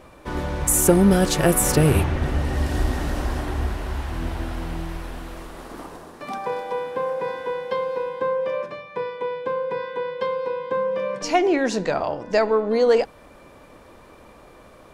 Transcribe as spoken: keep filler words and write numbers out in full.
So much at stake. Ten years ago, there were really